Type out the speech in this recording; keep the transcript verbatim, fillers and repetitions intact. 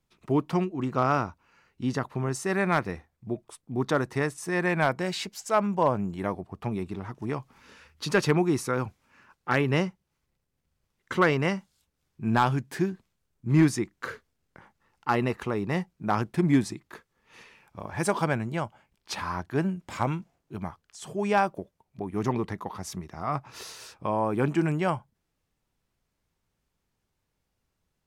보통 우리가 이 작품을 세레나데, 모, 모차르트의 세레나데 십삼 번이라고 보통 얘기를 하고요. 진짜 제목이 있어요. 아이네 클라인의 나흐트 뮤직. 아이네 클라인의 나흐트 뮤직. 어, 해석하면은요, 작은 밤 음악, 소야곡, 뭐 요 정도 될 것 같습니다. 어, 연주는요,